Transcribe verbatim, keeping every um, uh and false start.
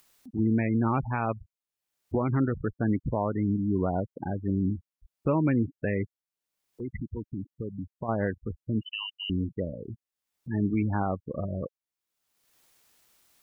we may not have one hundred percent equality in the U S, as in so many states, gay people can still be fired for simply being gay. And we have uh,